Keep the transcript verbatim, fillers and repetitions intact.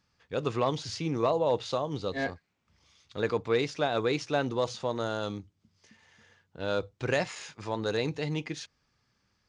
ja, de Vlaamse scene wel wat op samen zat. Ja. Like op Wasteland, Wasteland was van uh, uh, Pref, van de Rijntechniekers.